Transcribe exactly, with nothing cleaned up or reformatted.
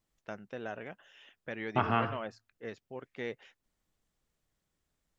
bastante larga, pero yo digo, Ajá. bueno, es, es porque